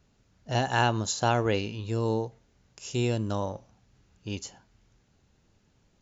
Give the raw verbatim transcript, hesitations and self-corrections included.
I am sorry you couldn't know it.